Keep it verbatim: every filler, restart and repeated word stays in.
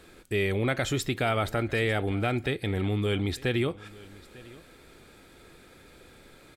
eh, una casuística bastante abundante en el mundo del misterio.